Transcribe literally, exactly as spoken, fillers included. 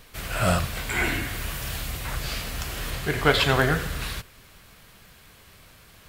Um, we had a question over here.